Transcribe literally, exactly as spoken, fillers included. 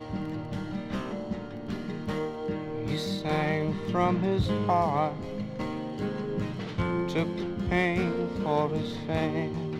He sang from his heart, took the pain for his fame.